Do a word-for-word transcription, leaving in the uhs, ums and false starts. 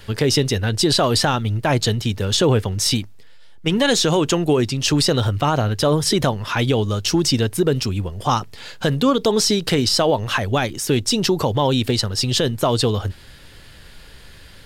我们可以先简单介绍一下明代整体的社会风气。明代的时候，中国已经出现了很发达的交通系统，还有了初级的资本主义文化，很多的东西可以销往海外，所以进出口贸易非常的兴盛，造就了很